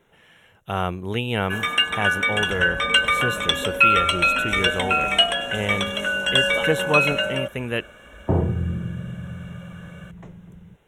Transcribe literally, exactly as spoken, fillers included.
Um, Liam has an older sister, Sophia, who's two years older, and it just wasn't anything that